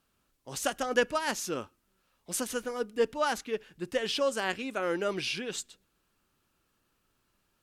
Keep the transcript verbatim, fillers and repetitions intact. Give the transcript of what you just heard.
On ne s'attendait pas à ça. On ne s'attendait pas à ce que de telles choses arrivent à un homme juste.